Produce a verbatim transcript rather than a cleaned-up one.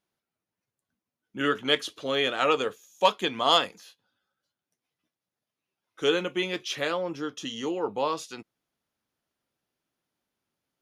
New York Knicks playing out of their fucking minds. Could end up being a challenger to your Boston.